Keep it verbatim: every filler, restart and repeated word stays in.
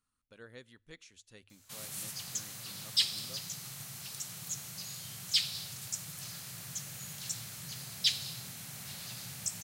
Better have your pictures taken, cried Ned, peering up the window.